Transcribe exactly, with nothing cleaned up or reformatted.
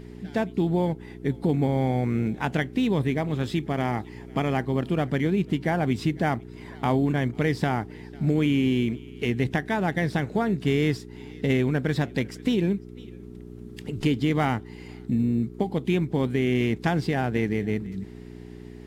tuvo eh, como atractivos, digamos así, para, para la cobertura periodística, la visita a una empresa muy eh, destacada acá en San Juan, que es eh, una empresa textil que lleva mm, poco tiempo de estancia de, de, de